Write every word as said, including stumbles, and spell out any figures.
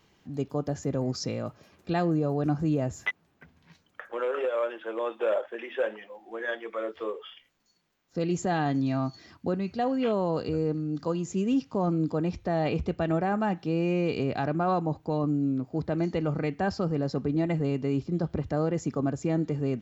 de Cota Cero Buceo. Claudio, buenos días. Buenos días, Vanessa, ¿cómo estás? Feliz año, buen año para todos. Feliz año. Bueno, y Claudio, eh, coincidís con, con esta, este panorama que eh, armábamos con justamente los retazos de las opiniones de, de distintos prestadores y comerciantes de,